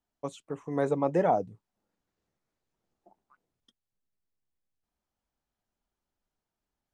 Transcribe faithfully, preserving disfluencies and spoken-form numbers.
gosto de perfume mais amadeirado.